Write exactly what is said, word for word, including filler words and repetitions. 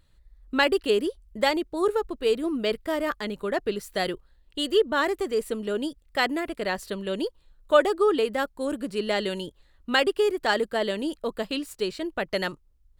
మడికేరి, దాని పూర్వపు పేరు మెర్కారా అని కూడా పిలుస్తారు, ఇది భారతదేశంలోని కర్ణాటక రాష్ట్రంలోని కొడగు లేదా కూర్గ్ జిల్లాలోని మడికేరి తాలూకాలోని ఒక హిల్ స్టేషన్ పట్టణం.